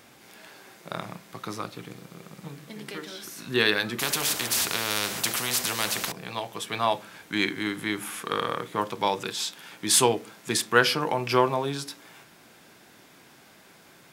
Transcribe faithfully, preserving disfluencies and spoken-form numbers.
uh, показатели. Indicators. Yeah, yeah, indicators. It's uh, decreased dramatically, you know, because we now we, we we've uh, heard about this. We saw this pressure on journalists.